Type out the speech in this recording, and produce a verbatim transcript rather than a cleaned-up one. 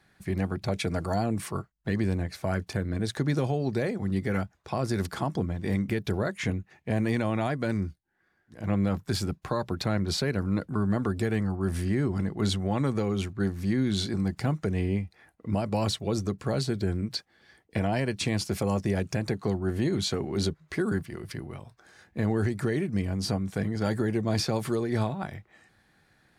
if you're never touching the ground for maybe the next five, ten minutes, could be the whole day when you get a positive compliment and get direction. And, you know, and I've been, I don't know if this is the proper time to say it, I remember getting a review, and it was one of those reviews in the company. My boss was the president, and I had a chance to fill out the identical review. So it was a peer review, if you will. And where he graded me on some things, I graded myself really high.